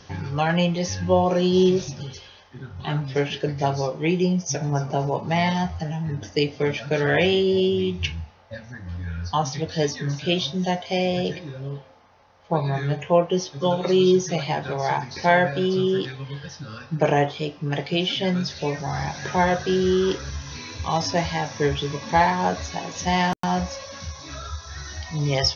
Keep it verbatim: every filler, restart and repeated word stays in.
learning disabilities. I'm first good level at reading, second good level at math, and I'm the first good at age. Also because medications I take. For my mental disabilities, I have Arapatarby, but I take medications for Arapatarby. Also have Bridge of the Crowds, that sounds. And yes,